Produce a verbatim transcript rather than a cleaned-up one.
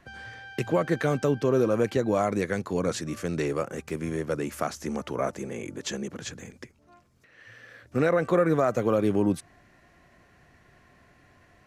e qualche cantautore della vecchia guardia che ancora si difendeva e che viveva dei fasti maturati nei decenni precedenti. Non era ancora arrivata quella rivoluzione